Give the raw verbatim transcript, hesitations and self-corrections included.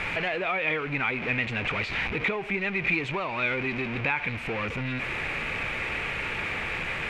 And I, I you know, I, I mentioned that twice. The Kofi and M V P as well, or the, the, the back and forth, and